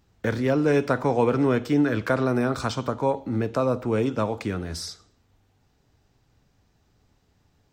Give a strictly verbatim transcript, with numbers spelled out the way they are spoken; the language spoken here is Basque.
Herrialdeetako gobernuekin elkarlanean jasotako metadatuei dagokionez.